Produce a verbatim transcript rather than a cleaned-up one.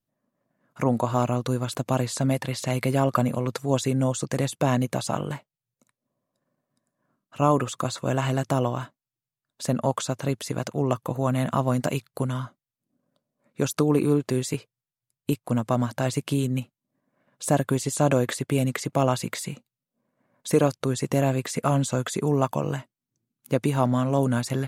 Runko haarautui vasta parissa metrissä, eikä jalkani ollut vuosiin noussut edes pääni tasalle. Raudus kasvoi lähellä taloa. Sen oksat ripsivät ullakkohuoneen avointa ikkunaa. Jos tuuli yltyisi, ikkuna pamahtaisi kiinni, särkyisi sadoiksi pieniksi palasiksi, sirottuisi teräviksi ansoiksi ullakolle ja pihamaan lounaiselle